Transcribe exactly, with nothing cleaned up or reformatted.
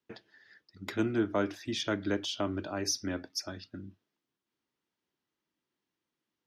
den Grindelwald-Fiescher Gletscher mit Eismeer bezeichnen.